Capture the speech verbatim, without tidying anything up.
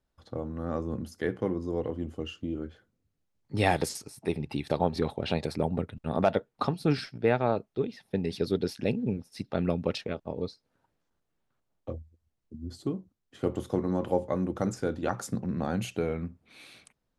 haben, ne? Also im Skateboard wird sowas auf jeden Fall schwierig. Ja, das ist definitiv. Darum haben sie auch wahrscheinlich das Longboard genommen. Aber da kommst du schwerer durch, finde ich. Also das Lenken sieht beim Longboard schwerer aus. Äh, Findest du? Ich glaube, das kommt immer drauf an. Du kannst ja die Achsen unten einstellen.